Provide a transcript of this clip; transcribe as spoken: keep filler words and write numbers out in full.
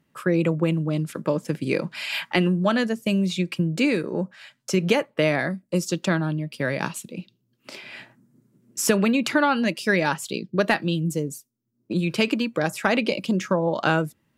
create a win-win for both of you. And one of the things you can do to get there is to turn on your curiosity. So when you turn on the curiosity, what that means is you take a deep breath, try to get control of